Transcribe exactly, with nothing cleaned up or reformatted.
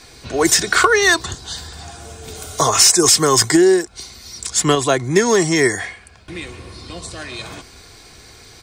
Boy, to the crib. Oh, it still smells good. Smells like new in here. Don't start it yet.